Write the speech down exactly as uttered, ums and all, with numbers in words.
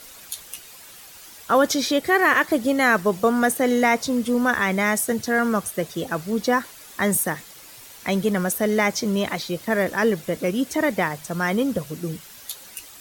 A wace shekara aka gina babban masallacin Juma'a na Central Mosque da ke Abuja? Amsa: An gina masallacin ne a shekarar alif da ɗari tara da tamanin da huɗu.